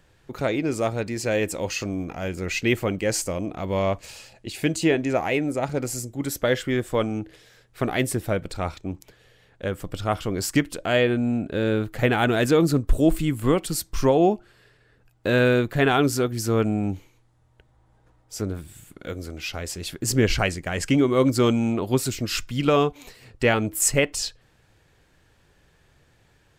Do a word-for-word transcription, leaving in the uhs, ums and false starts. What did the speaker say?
Ukraine-Sache, die ist ja jetzt auch schon, also Schnee von gestern, aber ich finde hier in dieser einen Sache, das ist ein gutes Beispiel von, von Einzelfall betrachten, äh, von Betrachtung. Es gibt einen, äh, keine Ahnung, also irgend so ein Profi, Virtus Pro, äh, keine Ahnung, es ist irgendwie so ein, so eine, irgend so eine Scheiße, ich, ist mir scheißegal. Es ging um irgend so einen russischen Spieler, der ein Z